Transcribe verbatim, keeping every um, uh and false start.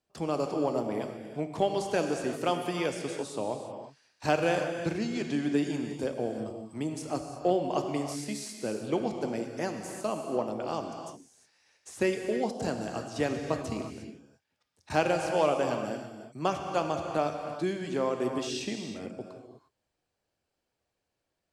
hon hade att ordna med. Hon kom och ställde sig framför Jesus och sa: Herre, bryr du dig inte om, minst att, om att min syster låter mig ensam ordna med allt? Säg åt henne att hjälpa till. Herren svarade henne: Marta, Marta, du gör dig bekymmer och